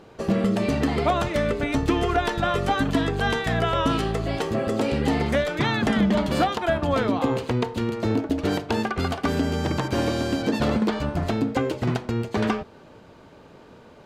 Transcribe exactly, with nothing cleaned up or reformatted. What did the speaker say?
Oye, pintura en la carretera, que viene con sangre nueva.